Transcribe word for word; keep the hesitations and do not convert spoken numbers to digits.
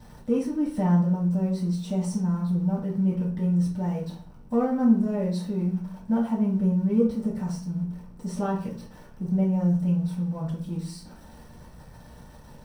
These will be found among those whose chests and arms will not admit of being displayed, or among those who, not having been reared to the custom, dislike it, with many other things from want of use.